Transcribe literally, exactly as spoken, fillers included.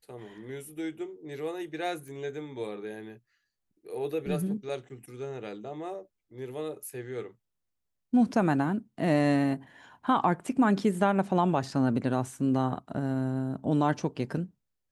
Tamam. Muse'u duydum. Nirvana'yı biraz dinledim bu arada yani. O da Hı biraz hı. popüler kültürden herhalde ama Nirvana seviyorum. Muhtemelen. Eee, ha Arctic Monkeys'lerle falan başlanabilir aslında. Eee, onlar çok yakın.